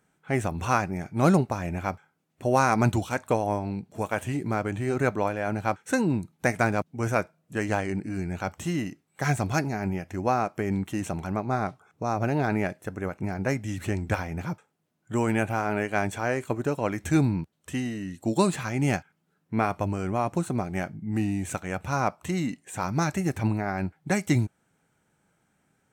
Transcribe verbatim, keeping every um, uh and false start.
ให้สัมภาษณ์เนี่ยน้อยลงไปนะครับเพราะว่ามันถูกคัดกรองหัวกะทิมาเป็นที่เรียบร้อยแล้วนะครับซึ่งแตกต่างจากบริษัทใหญ่ๆอื่นๆนะครับที่การสัมภาษณ์งานเนี่ยถือว่าเป็นคีย์สำคัญมากๆว่าพนักงานเนี่ยจะปฏิบัติงานได้ดีเพียงใดนะครับโดยแนวทางในการใช้คอมพิวเตอร์อัลกอริทึมที่ Google ใช้เนี่ยมาประเมินว่าผู้สมัครเนี่ยมีศักยภาพที่สามารถที่จะทำงานได้จริง